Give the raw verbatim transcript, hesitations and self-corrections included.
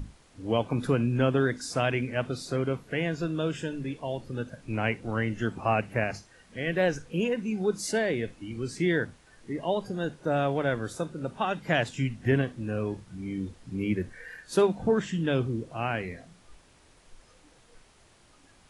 Welcome to another exciting episode of Fans in Motion, the Ultimate Night Ranger podcast. And as Andy would say if he was here, the ultimate, uh, whatever, something, the podcast you didn't know you needed. So, of course, you know who I am.